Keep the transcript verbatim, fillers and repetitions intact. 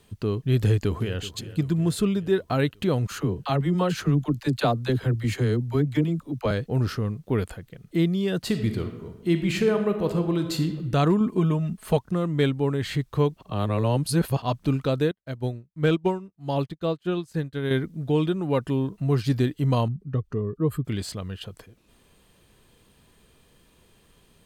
নির্ধারিত হয়ে আসছে। কিন্তু মুসল্লিদের আরেকটি অংশ আরবি মাস শুরু করতে চাঁদ দেখার বিষয়ে বৈজ্ঞানিক উপায় অনুসরণ করে থাকেন। এ নিয়ে আছে বিতর্ক। এই বিষয়ে আমরা কথা বলেছি দারুল উলুম ফকনার মেলবোর্নের শিক্ষক আনালম জেফ আব্দুল কাদের এবং মেলবোর্ন মাল্টিকালচারাল সেন্টারের গোল্ডেন ওয়াটল মসজিদের ইমাম ডক্টর রফিকুল ইসলামের সাথে।